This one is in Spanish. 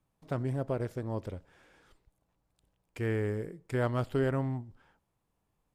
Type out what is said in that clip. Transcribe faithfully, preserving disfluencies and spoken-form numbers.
también aparecen otras, que, que además tuvieron